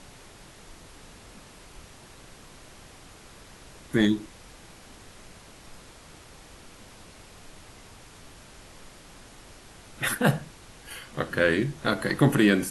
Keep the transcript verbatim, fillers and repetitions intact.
Sim. Ok, ok, compreendo.